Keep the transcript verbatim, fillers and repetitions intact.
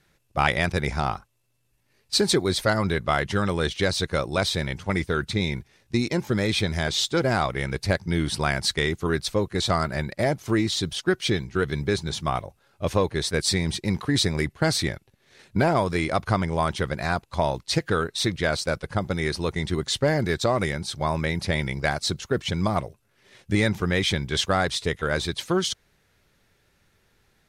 by Anthony Ha. Since it was founded by journalist Jessica Lessin in twenty thirteen, the information has stood out in the tech news landscape for its focus on an ad-free, subscription-driven business model, a focus that seems increasingly prescient. Now, the upcoming launch of an app called Ticker suggests that the company is looking to expand its audience while maintaining that subscription model. The information describes Ticker as its first